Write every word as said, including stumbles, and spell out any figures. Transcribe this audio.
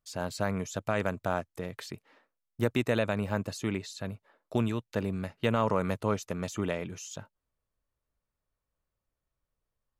sään sängyssä päivän päätteeksi ja piteleväni häntä sylissäni, kun juttelimme ja nauroimme toistemme syleilyssä.